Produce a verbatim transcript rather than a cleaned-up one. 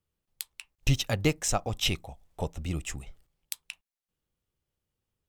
Tich adek sa ochiko koth biro chwe.